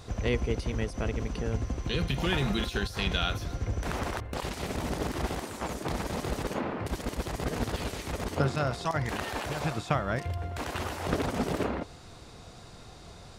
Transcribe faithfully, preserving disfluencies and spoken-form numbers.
A F K teammate's about to get me killed. Yeah, people in wheelchairs say that. There's a S A R here. You have to hit the S A R, right?